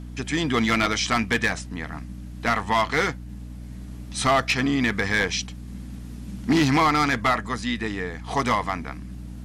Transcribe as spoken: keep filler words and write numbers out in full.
که تو این دنیا نداشتن به دست میارن. در واقع ساکنین بهشت میهمانان برگزیده خداوندن.